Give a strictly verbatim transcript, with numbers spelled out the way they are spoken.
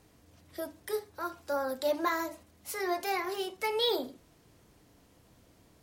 服を届けます。すべての人に